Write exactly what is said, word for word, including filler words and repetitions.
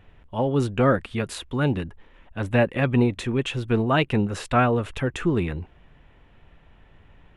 All was dark yet splendid, as that ebony to which has been likened the style of Tertullian.